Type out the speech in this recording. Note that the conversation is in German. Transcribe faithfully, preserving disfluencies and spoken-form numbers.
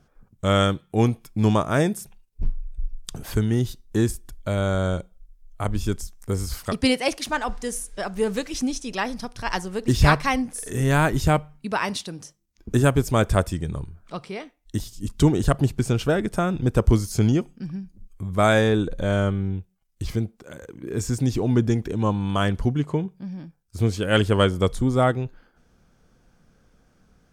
Ähm, und Nummer eins, für mich ist, äh, habe ich jetzt, das ist fra- Ich bin jetzt echt gespannt, ob, das, ob wir wirklich nicht die gleichen Top drei, also wirklich ich gar hab, keins ja, ich hab, übereinstimmt. Ich habe jetzt mal Tati genommen. Okay. Ich, ich, ich habe mich ein bisschen schwer getan mit der Positionierung, mhm. weil ähm, ich finde, es ist nicht unbedingt immer mein Publikum. Mhm. Das muss ich ehrlicherweise dazu sagen.